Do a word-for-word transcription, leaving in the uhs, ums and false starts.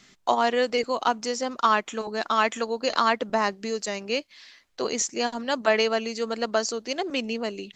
और देखो अब जैसे हम आठ लोग हैं, आठ लोगों के आठ बैग भी हो जाएंगे। तो इसलिए हम ना बड़े वाली जो मतलब बस होती है ना, मिनी वाली,